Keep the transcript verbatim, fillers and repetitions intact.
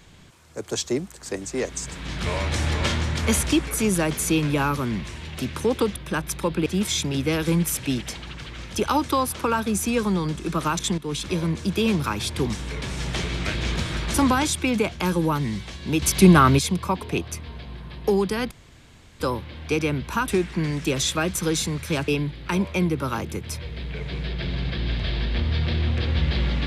Ob das stimmt, sehen Sie jetzt. Es gibt sie seit zehn Jahren, die Protoplatzproblem-Schmiede Rindspeed. Die Outdoors polarisieren und überraschen durch ihren Ideenreichtum. Zum Beispiel der R eins mit dynamischem Cockpit. Oder der dem Partypen der schweizerischen Kreativität ein Ende bereitet.